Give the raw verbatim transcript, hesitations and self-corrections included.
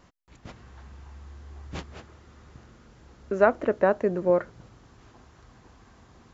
завтра пятый двор